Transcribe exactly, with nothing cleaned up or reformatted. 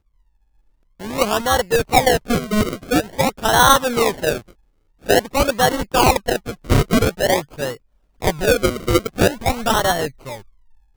ई हमर देखल एखन धरि सबसे खराब लोक है। बचपन बड़ी काल से कुछ करैत छै आ भरि दिन पेट फेर ठंडा रहैत छै।